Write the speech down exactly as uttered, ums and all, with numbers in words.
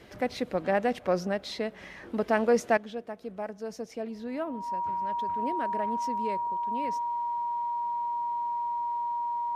spotkać się, pogadać, poznać się, bo tango jest także takie bardzo socjalizujące, to znaczy tu nie ma granicy wieku, tu nie jest